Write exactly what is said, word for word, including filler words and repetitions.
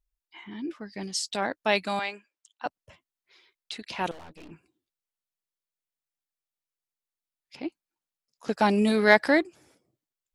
And we're going to start by going up to cataloging. Okay, click on New Record.